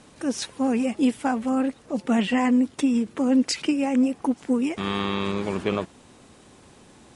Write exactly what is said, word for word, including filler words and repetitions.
swoje i faworki, oparzanki, pączki ja nie kupuję. Mm,